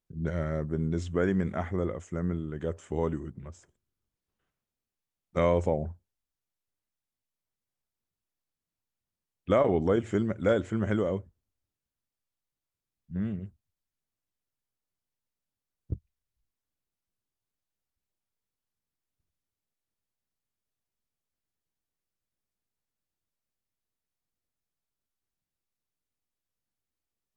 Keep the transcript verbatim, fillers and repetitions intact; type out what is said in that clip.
ده بالنسبة لي من أحلى الأفلام اللي جت في هوليوود مثلا. اه طبعا. لا والله الفيلم، لا الفيلم حلو قوي. مم.